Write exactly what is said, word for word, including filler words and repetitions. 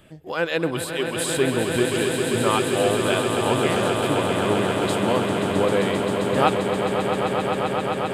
Well, and, and it was it was single digit, not all that long. two hundred million this month. What a not.